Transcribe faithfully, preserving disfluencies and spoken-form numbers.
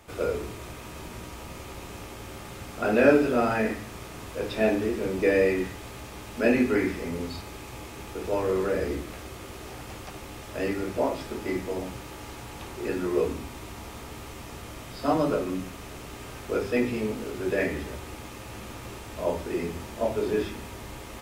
though. I know that I attended and gave many briefings before a raid, and you could watch the people in the room. Some of them were thinking of the danger of the opposition.